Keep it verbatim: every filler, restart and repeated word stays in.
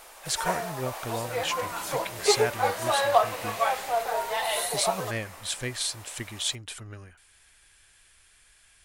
As Carton walked along the street, thinking sadly of Lucy's movement, he saw a man whose face and figure seemed familiar.